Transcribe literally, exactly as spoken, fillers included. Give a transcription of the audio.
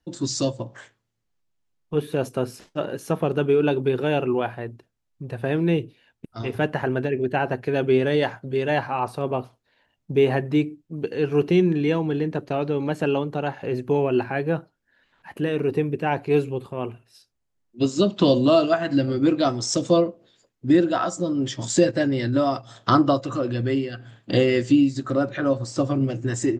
في السفر. بص يا اسطى، الس- السفر ده بيقولك بيغير الواحد. انت فاهمني؟ اه. بيفتح المدارك بتاعتك كده، بيريح بيريح اعصابك، بيهديك ب- الروتين اليوم اللي انت بتقعده. مثلا لو انت رايح اسبوع ولا حاجة، هتلاقي الروتين بتاعك يظبط خالص. بالظبط والله، الواحد لما بيرجع من السفر بيرجع اصلا شخصية تانية، اللي هو عنده طاقة ايجابية. آه، في ذكريات حلوة في السفر ما تنسي